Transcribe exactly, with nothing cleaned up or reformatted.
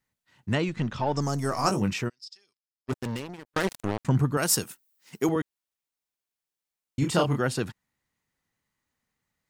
Now you can call them on your auto insurance too with the Name Your Price tool from Progressive. It works. You tell Progressive